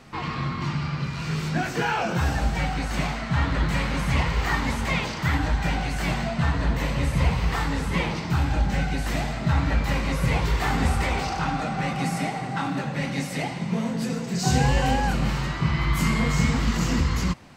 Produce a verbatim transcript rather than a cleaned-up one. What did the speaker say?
Let's go! I'm the biggest hit, I'm the biggest hit, I'm the stage. I'm the biggest hit, I'm the biggest hit, I'm the stage. I'm the biggest hit, I'm the biggest hit, I'm the stage. I'm the biggest hit, I'm the biggest hit. 모두 다 shake.